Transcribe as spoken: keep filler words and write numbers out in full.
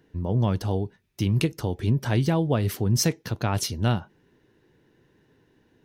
唔好外套，點擊圖片睇優惠款式及價錢啦